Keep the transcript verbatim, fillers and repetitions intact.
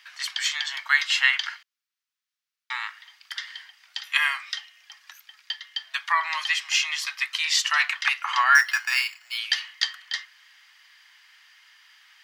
This machine is in great shape. Hmm. Um, the problem with this machine is that the keys strike a bit hard, that they... the